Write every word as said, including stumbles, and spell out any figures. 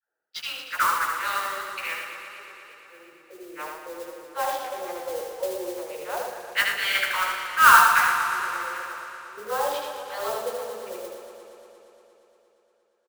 Sì, no, and then on top, I